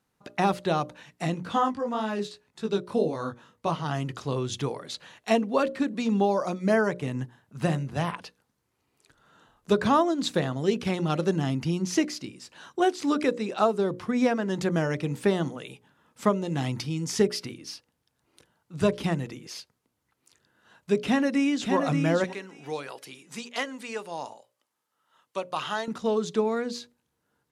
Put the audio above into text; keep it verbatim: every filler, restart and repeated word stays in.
effed up and compromised to the core behind closed doors. And what could be more American than that? The Collins family came out of the nineteen sixties. Let's look at the other preeminent American family from the nineteen sixties. The Kennedys. The Kennedys, Kennedys were American were royalty, the envy of all. But behind closed doors,